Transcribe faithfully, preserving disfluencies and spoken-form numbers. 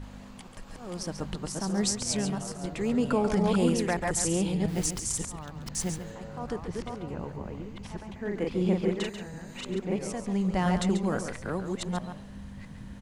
Of the summer's the dreamy golden haze wrapped the sea in a mist. I called it the studio, boy. You haven't heard that he had returned. They said lean down to work. Girl, which not.